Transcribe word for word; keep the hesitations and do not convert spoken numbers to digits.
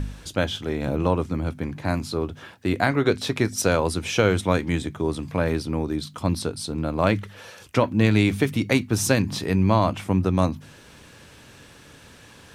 especially. A lot of them have been cancelled. The aggregate ticket sales of shows like musicals and plays and all these concerts and the like dropped nearly fifty-eight percent in March from the month